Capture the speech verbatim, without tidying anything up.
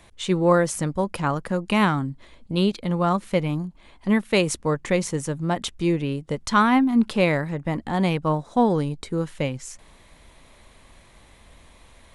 She wore a simple calico gown, neat and well-fitting, and her face bore traces of much beauty that time and care had been unable wholly to efface.